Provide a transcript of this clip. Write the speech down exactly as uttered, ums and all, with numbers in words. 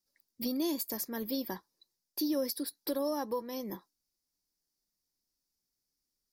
Vi ne estas malviva; tio estus tro abomena.